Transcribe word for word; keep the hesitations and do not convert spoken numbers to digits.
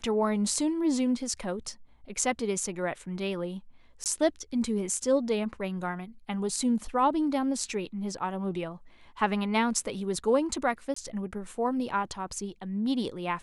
Doctor Warren soon resumed his coat, accepted his cigarette from Daly, slipped into his still damp rain garment, and was soon throbbing down the street in his automobile, having announced that he was going to breakfast and would perform the autopsy immediately after.